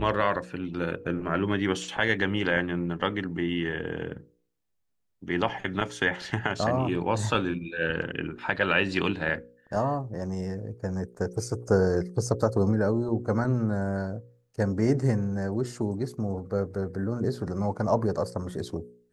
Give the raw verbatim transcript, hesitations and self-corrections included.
مرة أعرف ال- المعلومة دي، بس حاجة جميلة يعني إن الراجل بي بيضحي بنفسه يعني عشان اه يوصل ال- الحاجة اللي عايز يقولها يعني. اه يعني كانت قصة القصة بتاعته جميلة قوي، وكمان آه، كان بيدهن وشه وجسمه ب- ب- باللون الأسود، لأن هو كان أبيض أصلا مش أسود.